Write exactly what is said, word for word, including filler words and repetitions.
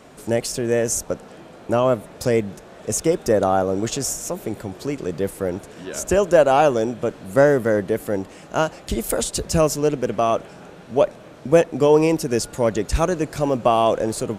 next to this, but now I've played Escape Dead Island, which is something completely different. Yeah. Still Dead Island, but very, very different. Uh, can you first t tell us a little bit about what, when, going into this project, how did it come about, and sort of